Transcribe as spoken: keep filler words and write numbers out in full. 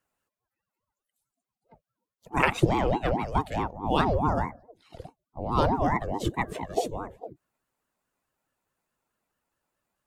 Actually, I want to look at one word. One word in the scripture this morning.